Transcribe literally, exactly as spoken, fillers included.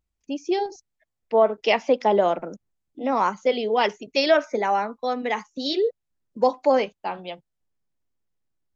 ejercicios porque hace calor. No, hacelo igual. Si Taylor se la bancó en Brasil, vos podés también.